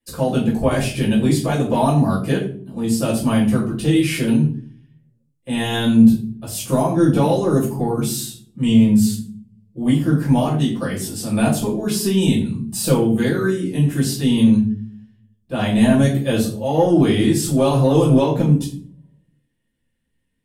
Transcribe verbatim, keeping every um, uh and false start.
it's called into question, at least by the bond market. At least that's my interpretation. And a stronger dollar, of course, means weaker commodity prices, and that's what we're seeing. So very interesting dynamic as always. Well, hello and welcome to